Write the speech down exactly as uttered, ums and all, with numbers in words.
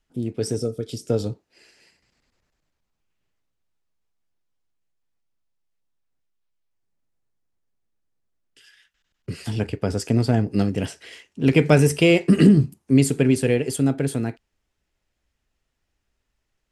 Y pues eso fue chistoso. Lo que pasa es que no sabemos, no mentiras. Lo que pasa es que mi supervisor es una persona